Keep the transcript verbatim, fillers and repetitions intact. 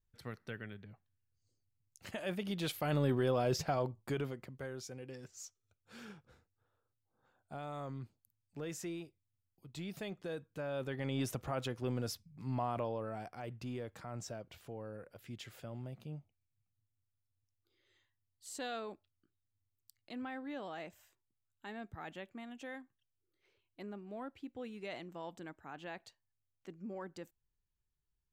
That's what they're going to do. I think he just finally realized how good of a comparison it is. Um, Lacey, do you think that uh, they're going to use the Project Luminous model or idea concept for a future filmmaking? So, in my real life, I'm a project manager, and the more people you get involved in a project, the more difficult